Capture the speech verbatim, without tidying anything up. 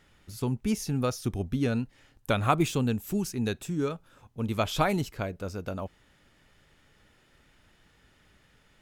so ein bisschen was zu probieren, dann habe ich schon den Fuß in der Tür und die Wahrscheinlichkeit, dass er dann auch